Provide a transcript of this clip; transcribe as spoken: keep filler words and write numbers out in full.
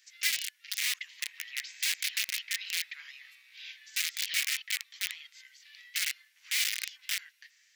Susie Homemaker Appliances. They really work.